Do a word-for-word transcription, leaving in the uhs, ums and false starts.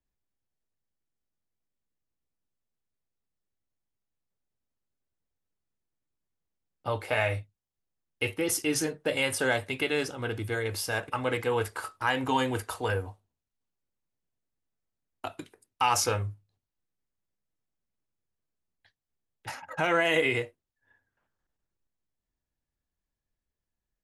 Okay. If this isn't the answer I think it is, I'm going to be very upset. I'm going to go with, I'm going with Clue. Uh, Awesome. Hooray.